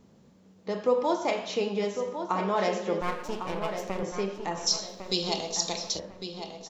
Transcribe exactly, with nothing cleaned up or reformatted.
The proposed act changes are not as dramatic and expensive as we had expected. We had